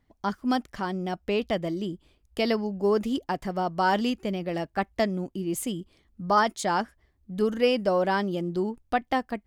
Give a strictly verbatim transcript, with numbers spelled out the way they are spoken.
ಅಹ್ಮದ್ ಖಾನ್‌ನ ಪೇಟದಲ್ಲಿ ಕೆಲವು ಗೋಧಿ ಅಥವಾ ಬಾರ್ಲಿ ತೆನೆಗಳ ಕಟ್ಟನ್ನು ಇರಿಸಿ ಬಾದ್‌ಷಾಹ್, ದುರ್ರ್-ಇ-ದೌರಾನ್ ಎಂದು ಪಟ್ಟ ಕಟ್ಟಿದನು.